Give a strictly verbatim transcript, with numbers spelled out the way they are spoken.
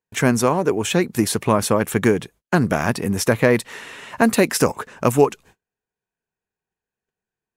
Trends are that will shape the supply side for good and bad in this decade, and take stock of what